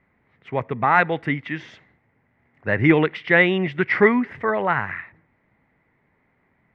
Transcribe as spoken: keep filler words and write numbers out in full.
It's what the Bible teaches, that he'll exchange the truth for a lie.